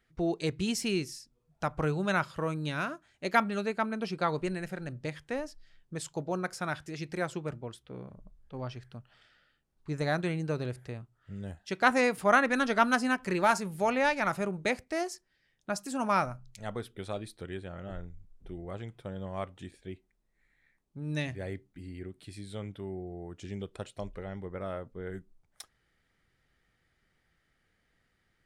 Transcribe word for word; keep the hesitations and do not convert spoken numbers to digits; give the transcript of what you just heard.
που επίσης τα προηγούμενα χρόνια έκαμπνε ότι έκαμπνε το Σικάγο, πήγαινε έφερνε παίχτες με σκοπό να ξαναχτίσει τρία Super Bowl στο το Washington. Που η δεκαετία του ενενήντα το τελευταίο. Ναι. Και κάθε φορά πήγαιναν και κάμνας είναι ακριβά συμβόλαια για να φέρουν παίχτες να στήσουν ομάδα. Μια από τις πιο σάδεις ιστορίες για μένα του Washington είναι ο αρ τζι θρι. Ναι. Δηλαδή η rookie season του και το touchdown που έκαμε που πέρα